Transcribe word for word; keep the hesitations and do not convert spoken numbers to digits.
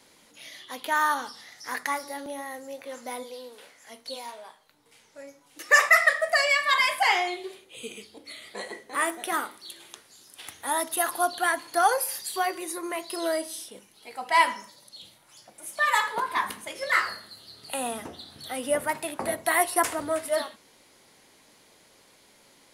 Aqui, ó, a casa da minha amiga Belinha. Aquela. Oi. Tá me aparecendo. Aqui, ó. Ela tinha comprado todos os formes do McLanche. Quer que eu pego? Eu tô esperando pela casa, não sei de nada. É, a gente vai ter que tentar achar pra mostrar.